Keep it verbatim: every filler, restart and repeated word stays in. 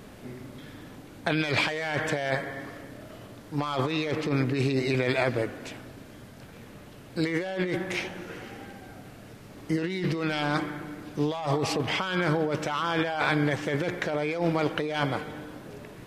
أن الحياة ماضية به إلى الأبد، لذلك يريدنا الله سبحانه وتعالى أن نتذكر يوم القيامة